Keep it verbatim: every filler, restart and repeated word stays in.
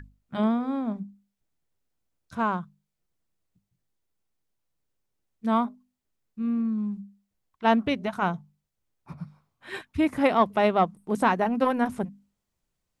อ๋อค่ะเนาะอืมร้านปิดเนี่ยค่ะพี่เคยออกไปแบบอุตส่าห์ดั้งด้นนะฝน